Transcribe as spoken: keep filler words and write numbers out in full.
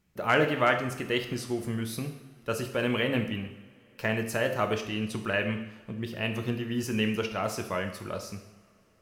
mit aller Gewalt ins Gedächtnis rufen müssen, dass ich bei einem Rennen bin, keine Zeit habe stehen zu bleiben und mich einfach in die Wiese neben der Straße fallen zu lassen.